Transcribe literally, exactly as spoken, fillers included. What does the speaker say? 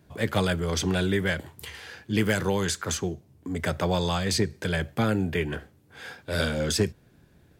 Eka levy on semmoinen live, live-roiskaisu, mikä tavallaan esittelee bändin. Sitten